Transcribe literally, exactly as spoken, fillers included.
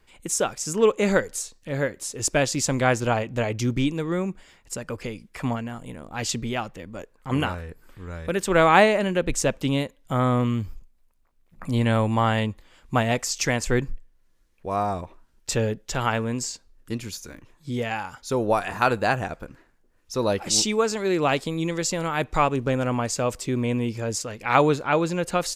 It sucks. It's a little, it hurts. It hurts, especially some guys that I that I do beat in the room. It's like, okay, come on now, you know, I should be out there, but I'm not. Right, right. But it's whatever. I ended up accepting it. Um, you know, my my ex transferred. Wow. To to Highlands. Interesting. Yeah. So why? How did that happen? So like she wasn't really liking University of Illinois. I probably blame it on myself too, mainly because like I was I was in a tough